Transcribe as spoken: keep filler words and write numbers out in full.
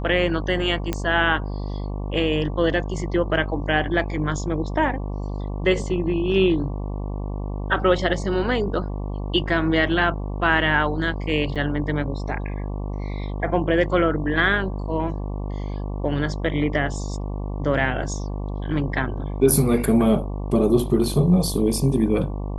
no tenía quizá eh, el poder adquisitivo para comprar la que más me gustara, decidí aprovechar ese momento y cambiarla para una que realmente me gustara. La compré de color blanco con unas perlitas doradas. Me encanta. ¿Es una cama para dos personas o es individual?